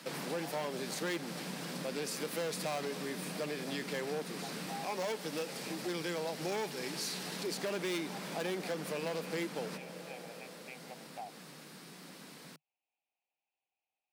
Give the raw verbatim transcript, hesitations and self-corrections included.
Wind farms in Sweden, but this is the first time we've done it in U K waters. I'm hoping that we'll do a lot more of these. It's got to be an income for a lot of people.